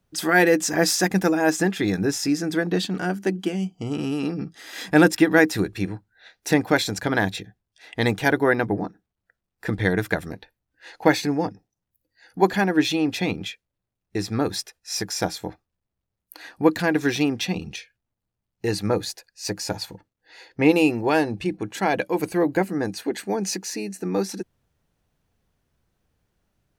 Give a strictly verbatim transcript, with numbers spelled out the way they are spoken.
That's right, it's our second to last entry in this season's rendition of the game. And let's get right to it, people. Ten questions coming at you. And in category number one, comparative government. Question one. What kind of regime change is most successful? What kind of regime change is most successful? Meaning, when people try to overthrow governments, which one succeeds the most of the